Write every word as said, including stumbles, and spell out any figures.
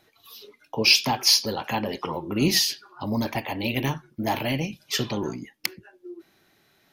Costats de la cara de color gris amb una taca negra darrere i sota l'ull.